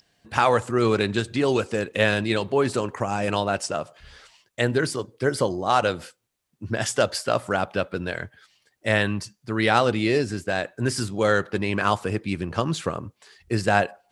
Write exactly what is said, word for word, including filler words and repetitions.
power through it and just deal with it. And, you know, boys don't cry and all that stuff. And there's a, there's a lot of messed up stuff wrapped up in there. And the reality is, is that, and this is where the name Alpha Hippie even comes from, is that